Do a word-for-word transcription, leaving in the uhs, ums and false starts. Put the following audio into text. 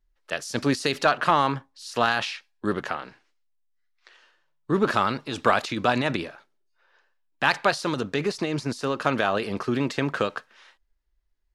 That's simplysafe.com slash Rubicon. Rubicon is brought to you by Nebbia. Backed by some of the biggest names in Silicon Valley, including Tim Cook,